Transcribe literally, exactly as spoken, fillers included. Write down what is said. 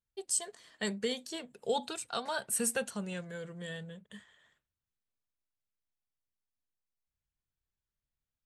için hani belki odur ama sesi de tanıyamıyorum yani.